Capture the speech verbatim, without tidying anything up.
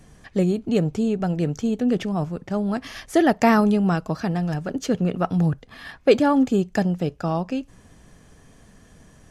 lấy điểm thi bằng điểm thi tốt nghiệp trung học phổ thông ấy rất là cao nhưng mà có khả năng là vẫn trượt nguyện vọng một. Vậy theo ông thì cần phải có cái